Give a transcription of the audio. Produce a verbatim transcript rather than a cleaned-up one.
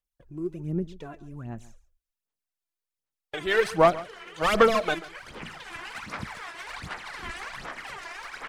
moving image dot U S. And here's Ro- Robert Altman.